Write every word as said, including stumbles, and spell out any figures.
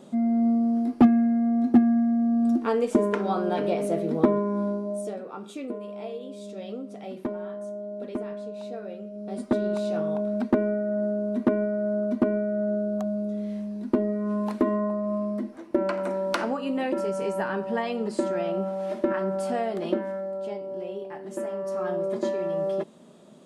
And this is the one that gets everyone. So I'm tuning the A string to A flat, but it's actually showing as G sharp. And what you notice is that I'm playing the string and turning gently at the same time with the tuning key.